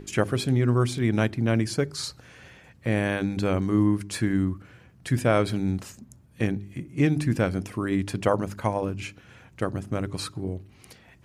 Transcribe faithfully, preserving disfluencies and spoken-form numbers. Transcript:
Jefferson University in nineteen ninety-six and uh, moved to two thousand th- and in two thousand three to Dartmouth College, Dartmouth Medical School.